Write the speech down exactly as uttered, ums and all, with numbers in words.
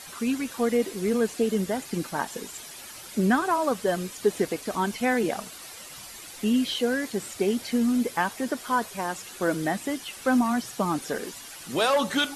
pre-recorded real estate investing classes, not all of them specific to Ontario. Be sure to stay tuned after the podcast for a message from our sponsors. Well, good